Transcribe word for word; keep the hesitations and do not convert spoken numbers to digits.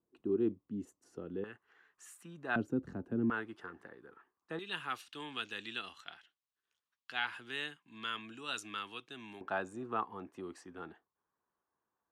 دوره بیست ساله سی درصد خطر مرگ کمتری دارن. دلیل هفتم و دلیل آخر، قهوه مملو از مواد مغذی و آنتی اکسیدانه.